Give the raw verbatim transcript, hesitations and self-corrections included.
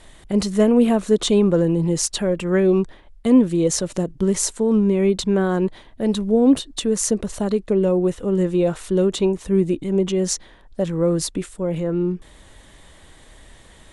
And then we have the chamberlain in his third room, envious of that blissful married man, and warmed to a sympathetic glow with Olivia floating through the images that rose before him.